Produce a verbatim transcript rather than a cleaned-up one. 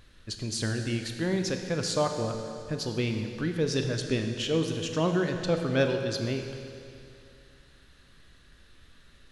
is concerned, the experience at Catasauqua, Pennsylvania, brief as it has been, shows that a stronger and tougher metal is made.